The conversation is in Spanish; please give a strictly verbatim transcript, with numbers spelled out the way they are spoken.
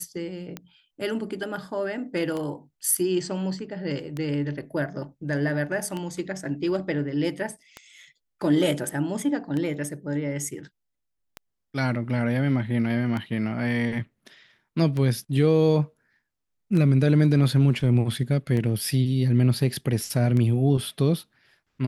este, él un poquito más joven, pero sí, son músicas de, de, de recuerdo. De- la verdad, son músicas antiguas, pero de letras con letras, o sea, música con letras, se podría decir. Claro, claro, ya me imagino, ya me imagino. Eh, no, pues yo lamentablemente no sé mucho de música, pero sí al menos sé expresar mis gustos.